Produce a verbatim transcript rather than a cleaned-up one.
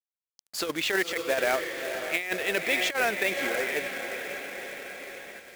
So be sure to check that out. And, and a big shout out and thank you. I, I,